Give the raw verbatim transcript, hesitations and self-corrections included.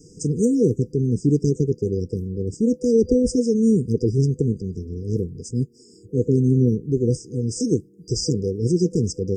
その エーアイ が勝手にフィルターをかけてるだけなので、フィルターを通さずに、えっと、批判コメントみたいなのがあるんですね。これにもう僕がすぐ消したんで忘れちゃったんですけど、